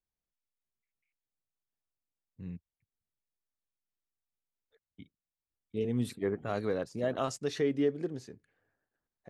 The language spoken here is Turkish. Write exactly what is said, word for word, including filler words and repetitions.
Hmm. Yeni müzikleri takip edersin. Yani aslında şey diyebilir misin?